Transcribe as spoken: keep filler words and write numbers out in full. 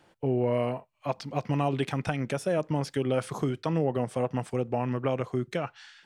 Och att, att man aldrig kan tänka sig att man skulle förskjuta någon för att man får ett barn med blödarsjuka.